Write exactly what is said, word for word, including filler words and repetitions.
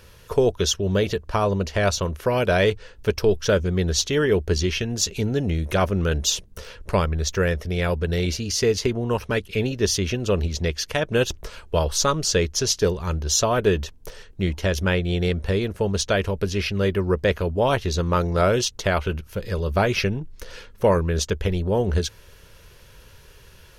Caucus will meet at Parliament House on Friday for talks over ministerial positions in the new government. Prime Minister Anthony Albanese says he will not make any decisions on his next cabinet, while some seats are still undecided. New Tasmanian M P and former state opposition leader Rebecca White is among those touted for elevation. Foreign Minister Penny Wong has